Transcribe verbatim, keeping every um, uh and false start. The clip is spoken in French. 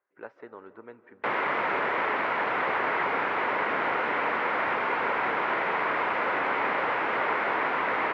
Placé dans le domaine public.